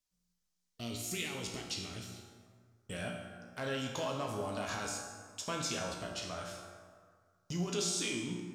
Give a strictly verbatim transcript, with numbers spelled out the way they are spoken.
uh, three hours battery life. Yeah. And then you've got another one that has twenty hours battery life. You would assume